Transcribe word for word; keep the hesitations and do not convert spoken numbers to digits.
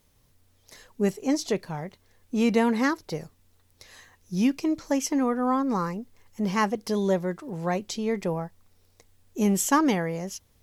With Instacart, you don't have to. You can place an order online and have it delivered right to your door. In some areas,